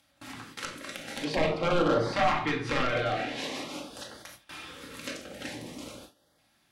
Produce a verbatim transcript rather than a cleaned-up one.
Just like turning a sock inside out.